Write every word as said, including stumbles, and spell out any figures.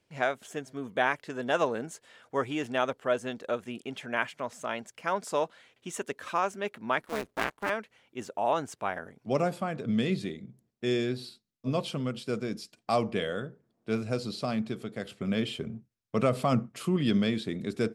have since moved back to the Netherlands, where he is now the president of the International Science Council. He said the cosmic microwave background is awe-inspiring. What I find amazing is not so much that it's out there, that it has a scientific explanation. What I found truly amazing is that